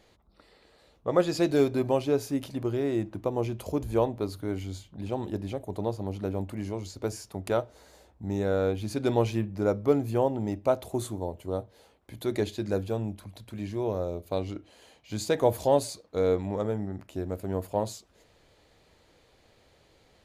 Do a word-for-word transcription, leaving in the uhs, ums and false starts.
Bah, moi, j'essaye de, de manger assez équilibré et de pas manger trop de viande parce que je- les gens, il y a des gens qui ont tendance à manger de la viande tous les jours. Je sais pas si c'est ton cas, mais euh, j'essaie de manger de la bonne viande, mais pas trop souvent, tu vois. Plutôt qu'acheter de la viande tout- tous les jours. euh, Enfin, je, je sais qu'en France, euh, moi-même, qui est ma famille en France,